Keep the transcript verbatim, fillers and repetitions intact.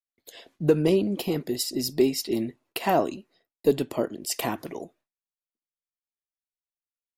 The main campus is based in Cali, the department's capital.